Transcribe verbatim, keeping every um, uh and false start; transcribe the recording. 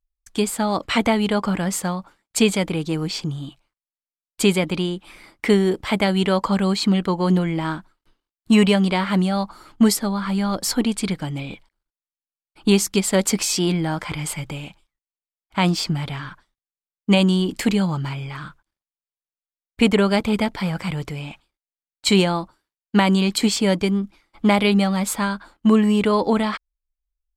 예수께서 바다 위로 걸어서 제자들에게 오시니 제자들이 그 바다 위로 걸어오심을 보고 놀라 유령이라 하며 무서워하여 소리 지르거늘 예수께서 즉시 일러 가라사대 안심하라 내니 두려워 말라. 베드로가 대답하여 가로되 주여 만일 주시어든 나를 명하사 물 위로 오라